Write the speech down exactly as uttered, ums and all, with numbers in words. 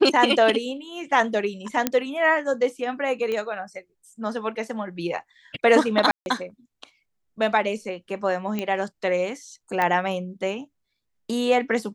Santorini, Santorini. Santorini era donde siempre he querido conocer. No sé por qué se me olvida, pero sí me parece. me parece que podemos ir a los tres, claramente. Y el presupuesto